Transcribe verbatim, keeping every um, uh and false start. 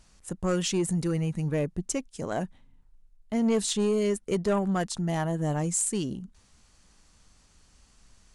Suppose she isn't doing anything very particular, and if she is, it don't much matter that I see.